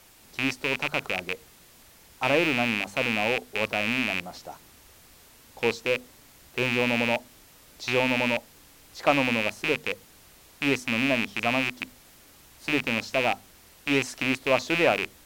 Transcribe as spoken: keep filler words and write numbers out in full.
キリストを高く上げ、あらゆる名に勝る名をお与えになりました。こうして天上のもの、地上のもの、地下のものがすべてイエスの皆にひざまずき、すべての舌がイエス・キリストは主である